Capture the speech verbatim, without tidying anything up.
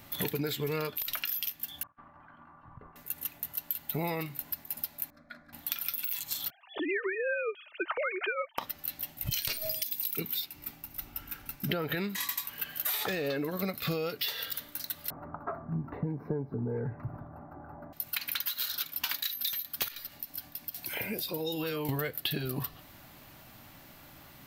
Open this one up. Come on. Oops. Dunkin'. And we're gonna put ten cents in there. And it's all the way over at two.